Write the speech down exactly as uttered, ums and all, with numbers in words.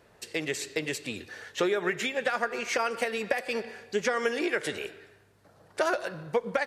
in this, in this deal. So you have Regina Doherty, Sean Kelly backing the German leader today. The, back